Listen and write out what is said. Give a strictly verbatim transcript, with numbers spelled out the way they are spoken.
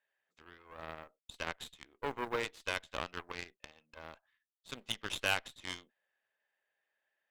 through uh, stacks to overweight, stacks to underweight, and uh, some deeper stacks to